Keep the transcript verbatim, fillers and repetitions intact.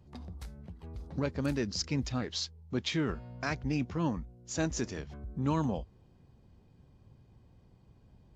Recommended skin types: mature, acne-prone, sensitive, normal.